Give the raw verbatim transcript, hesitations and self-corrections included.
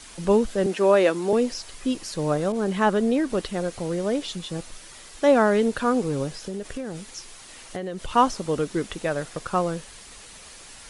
Both enjoy a moist peat soil and have a near botanical relationship, they are incongruous in appearance and impossible to group together for color.